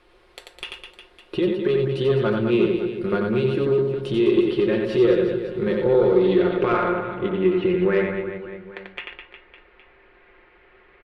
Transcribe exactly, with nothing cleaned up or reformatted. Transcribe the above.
Kit piny tye ma ngico tye I kine acel me o I apar I dye ceng weng.